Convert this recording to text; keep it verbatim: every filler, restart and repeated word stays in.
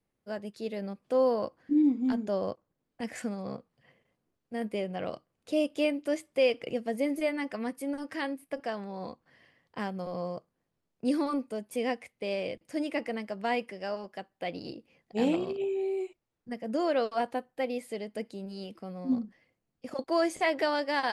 ができるのと、うんうん。あと、なんかその、なんて言うんだろう、経験として、やっぱ全然なんか街の感じとかも、あの、日本と違くて、とにかくなんかバイクが多かったり、あの、ええなんか道路を渡ったりするときに、この、うん。歩行者側が